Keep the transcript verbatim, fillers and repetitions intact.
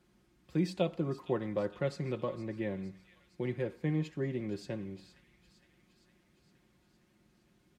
Please stop the recording by pressing the button again when you have finished reading the sentence.